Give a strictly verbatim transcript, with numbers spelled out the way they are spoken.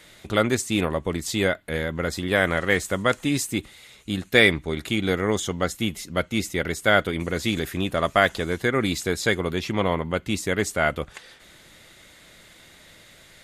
Clandestino, la polizia eh, brasiliana arresta Battisti. Il Tempo, il killer rosso Battisti arrestato in Brasile, finita la pacchia del terrorista. Il Secolo diciannove, Battisti arrestato